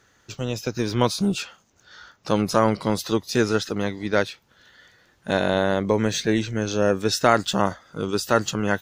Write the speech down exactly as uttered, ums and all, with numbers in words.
Musimy niestety wzmocnić tą całą konstrukcję, zresztą jak widać, bo myśleliśmy, że wystarcza, wystarczą jak